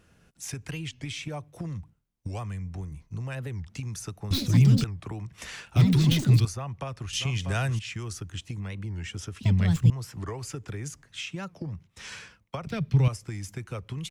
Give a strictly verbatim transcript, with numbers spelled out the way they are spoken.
se trăiește și acum, oameni buni. Nu mai avem timp să construim atunci, pentru atunci când o să am patruzeci și cinci de ani și eu o să câștig mai bine și o să fie mai frumos. Vreau să trăiesc și acum. Partea proastă este că atunci